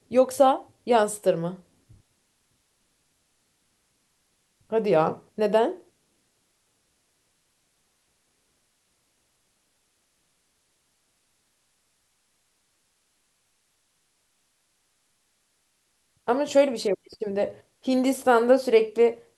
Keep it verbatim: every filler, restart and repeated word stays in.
Yoksa yansıtır mı? Hadi ya. Neden? Ama şöyle bir şey var şimdi. Hindistan'da sürekli